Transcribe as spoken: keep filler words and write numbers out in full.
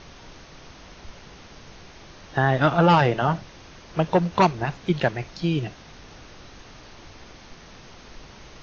ใช่เอออร่อยเนาะมันกลมกล่อมนะกินกับแม็กกี้เนี่ย